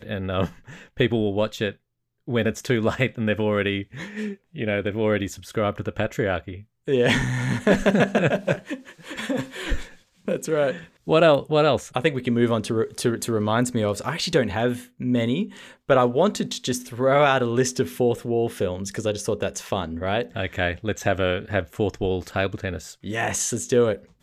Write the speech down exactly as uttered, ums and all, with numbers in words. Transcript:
and um, people will watch it when it's too late and they've already, you know, they've already subscribed to the patriarchy. Yeah. That's right. What else? What else? I think we can move on to to to reminds me of. I actually don't have many, but I wanted to just throw out a list of fourth wall films because I just thought that's fun, right? Okay, let's have a have fourth wall table tennis. Yes, let's do it.